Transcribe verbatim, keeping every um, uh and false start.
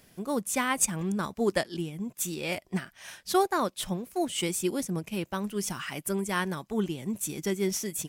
能够加强脑部的连结。那说到重复学习为什么可以帮助小孩增加脑部连结这件事情，